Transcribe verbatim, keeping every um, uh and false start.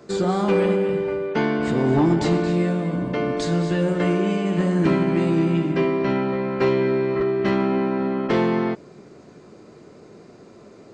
Sorry for wanting you to believe in me.